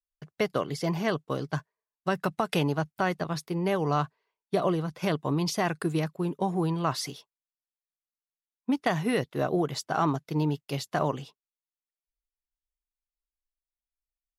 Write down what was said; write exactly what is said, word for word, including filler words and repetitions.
petollisen helpoilta, vaikka pakenivat taitavasti neulaa ja olivat helpommin särkyviä kuin ohuin lasi. Mitä hyötyä uudesta ammattinimikkeestä oli?